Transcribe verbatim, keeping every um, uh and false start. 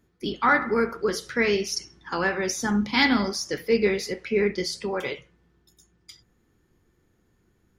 The artwork was praised, however some panels the figures appear distorted.